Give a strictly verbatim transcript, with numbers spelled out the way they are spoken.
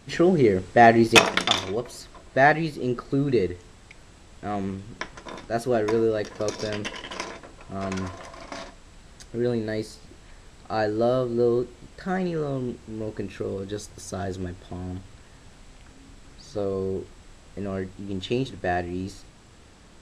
Control here. Batteries. In oh, whoops. Batteries included. Um, that's what I really like about them. Um, really nice. I love little, tiny little remote control, just the size of my palm. So, in order, you can change the batteries.